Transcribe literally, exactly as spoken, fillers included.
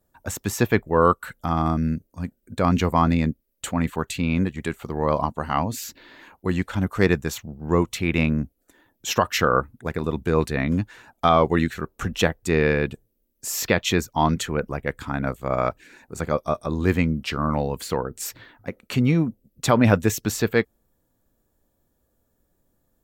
a specific work um, like Don Giovanni in twenty fourteen that you did for the Royal Opera House, where you kind of created this rotating structure, like a little building, uh, where you sort of projected sketches onto it like a kind of, uh, it was like a, a living journal of sorts. I, can you tell me how this specific